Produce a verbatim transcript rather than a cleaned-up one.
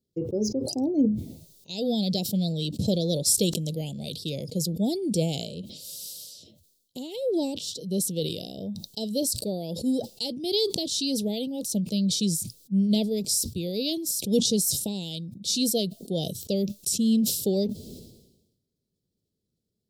Bills were calling. I want to definitely put a little stake in the ground right here, because one day I watched this video of this girl who admitted that she is writing about something she's never experienced, which is fine. She's like, what, thirteen, fourteen?